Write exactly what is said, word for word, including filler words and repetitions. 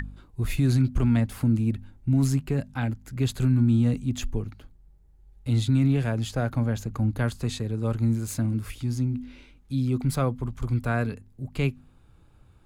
O Fusing promete fundir música, arte, gastronomia e desporto. A Engenharia Rádio está à conversa com Carlos Teixeira, da organização do Fusing, e eu começava por perguntar o que é